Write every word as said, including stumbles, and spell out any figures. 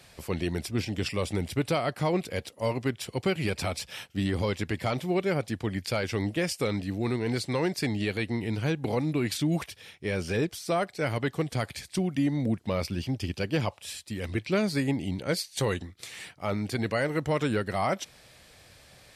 von dem inzwischen geschlossenen Twitter-Account at Orbit operiert hat. Wie heute bekannt wurde, hat die Polizei schon gestern die Wohnung eines neunzehnjährigen in Heilbronn durchsucht. Er selbst sagt, er habe Kontakt zu dem mutmaßlichen Täter gehabt. Die Ermittler sehen ihn als Zeugen. Antenne Bayern-Reporter Jörg Rath.